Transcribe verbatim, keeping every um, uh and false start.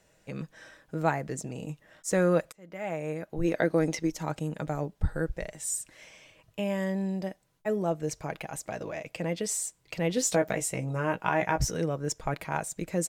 vibe as me. So today we are going to be talking about purpose. And I love this podcast, by the way. Can I just can I just start by saying that I absolutely love this podcast because